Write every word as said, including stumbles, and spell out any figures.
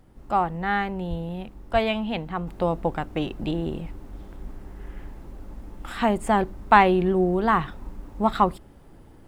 ก่อนหน้านี้ก็ยังเห็นทำตัวปกติดีใครจะไปรู้ล่ะว่าเขา